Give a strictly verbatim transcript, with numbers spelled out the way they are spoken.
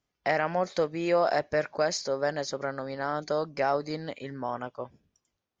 Era molto pio e per questo venne soprannominato Gaudin il monaco.